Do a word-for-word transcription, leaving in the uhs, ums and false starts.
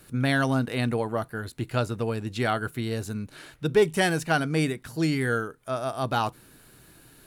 Maryland and or Rutgers because of the way the geography is. And the Big Ten has kind of made it clear uh, about